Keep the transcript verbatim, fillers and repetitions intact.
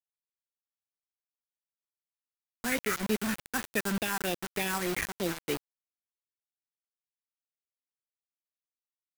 Wedyn, mi fath bachgen yn barod o gael ei chalon fi.